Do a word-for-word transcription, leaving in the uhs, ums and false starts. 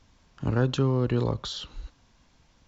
радио релакс